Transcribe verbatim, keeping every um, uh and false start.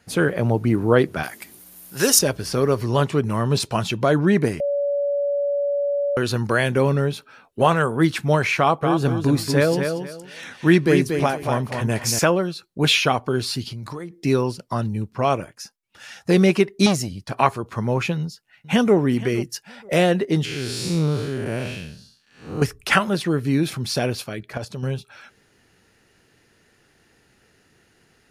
And we'll be right back. This episode of Lunch with Norm is sponsored by Rebate. And brand owners want to reach more shoppers, shoppers and boost, and boost sales? sales? Rebate's Rebate platform, platform connects connect. sellers with shoppers seeking great deals on new products. They make it easy to offer promotions, handle rebates, and ensure. With countless reviews from satisfied customers,